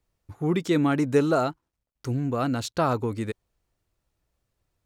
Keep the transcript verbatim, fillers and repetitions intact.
ಹೂಡಿಕೆ ಮಾಡಿದ್ದೆಲ್ಲ ತುಂಬಾ ನಷ್ಟ ಆಗೋಗಿದೆ.